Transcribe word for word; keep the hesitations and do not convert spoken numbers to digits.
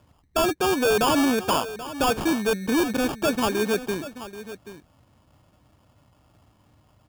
तर तो वेडा नव्हता, त्याची बुद्धी भ्रष्ट झाली होती.